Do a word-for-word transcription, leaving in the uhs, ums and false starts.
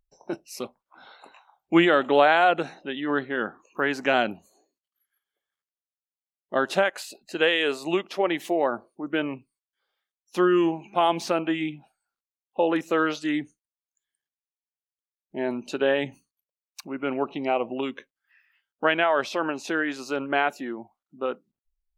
So we are glad that you are here. Praise God. Our text today is Luke twenty-four. We've been through Palm Sunday, Holy Thursday, and today we've been working out of Luke. Right now our sermon series is in Matthew, but